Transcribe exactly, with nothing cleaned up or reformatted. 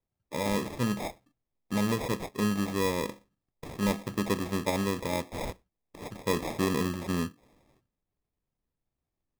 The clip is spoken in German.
äh, ich finde, man muss jetzt in diese, in der Kritik diesen Wandel dort zu vollziehen, in diesem